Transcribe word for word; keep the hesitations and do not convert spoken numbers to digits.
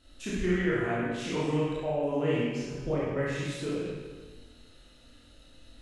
superior height, she overlooked all the ladies at the point where she stood.